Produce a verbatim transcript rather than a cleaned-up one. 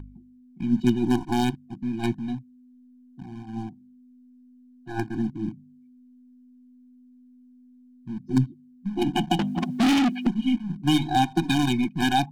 इन चीज़ों को और अपनी लाइफ में क्या करना चाहिए। नहीं आपको क्या लगे, खैर आप